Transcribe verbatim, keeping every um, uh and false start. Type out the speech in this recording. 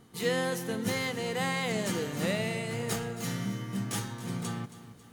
Just a minute and a half.